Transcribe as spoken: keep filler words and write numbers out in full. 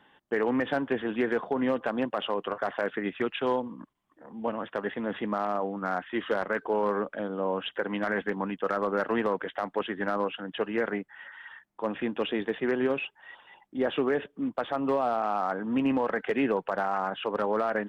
pero un mes antes, el diez de junio, también pasó otro caza F dieciocho, bueno, estableciendo encima una cifra récord en los terminales de monitorado de ruido que están posicionados en Txorierri con ciento seis decibelios, y a su vez pasando al mínimo requerido para sobrevolar